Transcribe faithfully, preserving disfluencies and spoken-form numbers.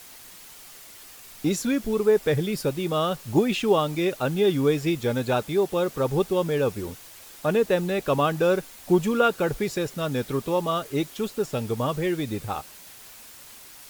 ઈસવી પૂર્વે પહેલી સદીમાં ગુઇશુઆંગે અન્ય યુએઝી જનજાતિઓ પર પ્રભુત્વ મેળવ્યું અને તેમને કમાન્ડર કુજુલા કડફિસેસના નેતૃત્વમાં એક ચુસ્ત સંઘમાં ભેળવી દીધા.